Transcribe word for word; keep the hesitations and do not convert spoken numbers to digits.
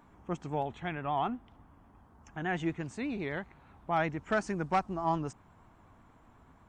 First of all, turn it on, and as you can see here, by depressing the button on the